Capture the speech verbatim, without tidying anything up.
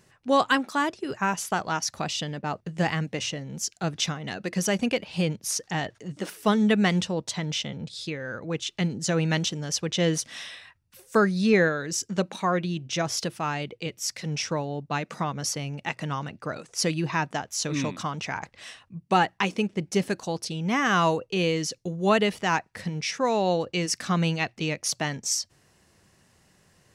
Well, I'm glad you asked that last question about the ambitions of China, because I think it hints at the fundamental tension here, which, and Zoe mentioned this, which is for years, the party justified its control by promising economic growth. So you have that social mm. contract. But I think the difficulty now is, what if that control is coming at the expense